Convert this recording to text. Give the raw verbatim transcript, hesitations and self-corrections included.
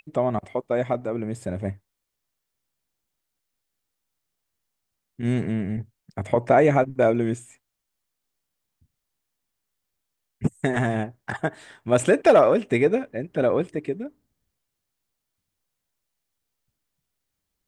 طبعا هتحط اي حد قبل ميسي، انا فاهم. امم هتحط اي حد قبل ميسي. بس انت لو قلت كده، انت لو قلت كده.